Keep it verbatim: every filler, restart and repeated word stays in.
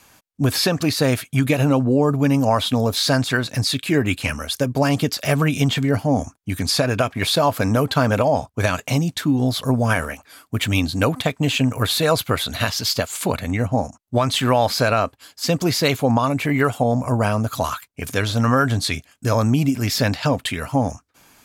With SimpliSafe, you get an award-winning arsenal of sensors and security cameras that blankets every inch of your home. You can set it up yourself in no time at all without any tools or wiring, which means no technician or salesperson has to step foot in your home. Once you're all set up, SimpliSafe will monitor your home around the clock. If there's an emergency, they'll immediately send help to your home.